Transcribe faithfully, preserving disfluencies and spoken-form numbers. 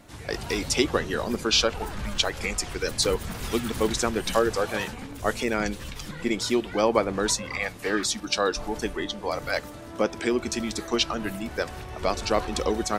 a, a take right here on the first checkpoint would be gigantic for them. So looking to focus down their targets. Arcanine, Arcanine getting healed well by the Mercy and very supercharged will take Raging Blow out of back. But the payload continues to push underneath them, about to drop into overtime.